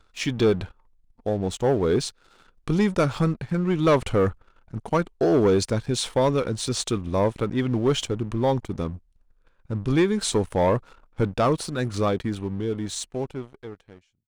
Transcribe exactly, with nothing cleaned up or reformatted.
She did, almost always, believe that Henry loved her, and quite always that his father and sister loved and even wished her to belong to them. And believing so far, her doubts and anxieties were merely sportive irritation.